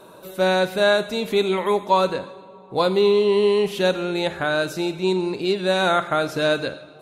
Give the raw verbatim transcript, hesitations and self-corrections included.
النفاثات في العقد ومن شر حاسد إذا حسد.